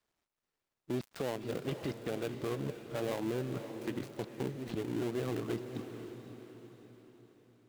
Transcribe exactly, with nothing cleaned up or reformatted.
L'histoire vient épaissir l'album alors même que les chansons viennent nourrir le récit.